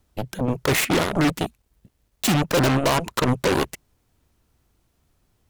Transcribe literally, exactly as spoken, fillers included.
इदं पश्यामीति चिन्तनं मां कम्पयति।